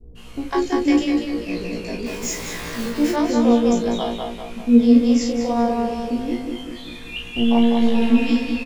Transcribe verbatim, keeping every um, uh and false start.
After taking the topics, we found some ways about the needs for